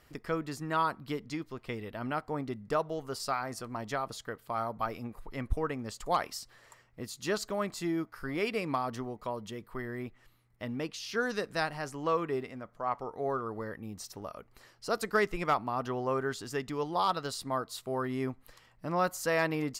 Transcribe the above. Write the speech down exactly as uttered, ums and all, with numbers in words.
The code does not get duplicated. I'm not going to double the size of my JavaScript file by importing this twice. It's just going to create a module called jQuery and make sure that that has loaded in the proper order where it needs to load. So that's a great thing about module loaders, is they do a lot of the smarts for you. And let's say I needed